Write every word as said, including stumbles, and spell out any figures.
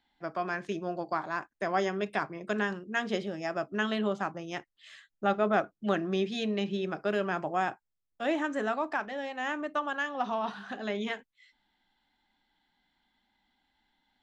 แบบประมาณสี่โมงกว่าๆแล้วแต่ว่ายังไม่กลับเงี้ยก็นั่งนั่งเฉยๆอะแบบนั่งเล่นโทรศัพท์อะไรเงี้ยแล้วก็แบบเหมือนมีพี่ในทีมอะก็เดินมาบอกว่าเอ้ยทำเสร็จแล้วก็กลับได้เลยนะ ไม่ต้องมานั่งรอ อะไรเงี้ย